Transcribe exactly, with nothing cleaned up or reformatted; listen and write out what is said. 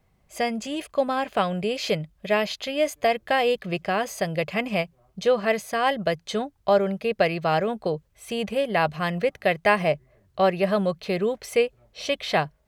Sanjeev Kumar foundation राष्ट्रीय स्तर का एक विकास संगठन है जो हर साल बच्चों और उनके परिवारों को सीधे लाभान्वित करता है और यह मुख्य रूप से शिक्षा,